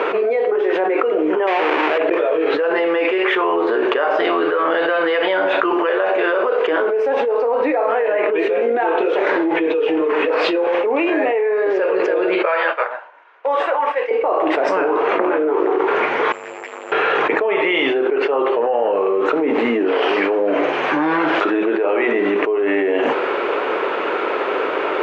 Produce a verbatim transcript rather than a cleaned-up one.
Vignette, moi j'ai jamais connu. Non. J'en aimais quelque chose, car si vous ne me donnez rien, je couperai la queue à votre quin. Mais ça j'ai entendu après avec M. Limard. Vous êtes dans une autre version. Oui, mais. Euh... Ça, vous, ça vous dit pas rien par là. On, fait, on le fêtait pas de toute façon. Ouais. Ouais, non, non. Et quand ils disent, ils appellent ça autrement, euh, comment ils disent, ils vont. Hum. Que les Bédéravines, ils disent pas les.